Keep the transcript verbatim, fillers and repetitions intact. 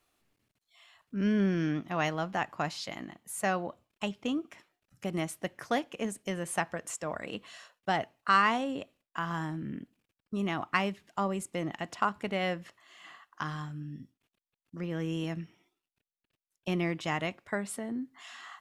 Mm, oh, I love that question. So I think, goodness, the click is is a separate story, but I, um, you know, I've always been a talkative, um, really energetic person.